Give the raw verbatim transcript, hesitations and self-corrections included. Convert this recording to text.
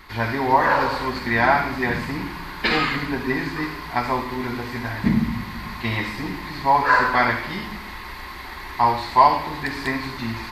Já deu ordem aos seus criados e assim convida desde as alturas da cidade. Quem é simples, volte-se para aqui. Aos faltos descensos diz: